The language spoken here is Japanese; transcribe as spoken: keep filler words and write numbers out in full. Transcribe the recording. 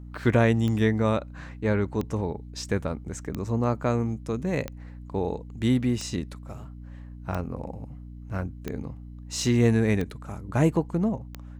暗い人間がやることをしてたんですけど、そのアカウントでこう ビービーシー とかあのなんていうの シーエヌエヌ とか外国の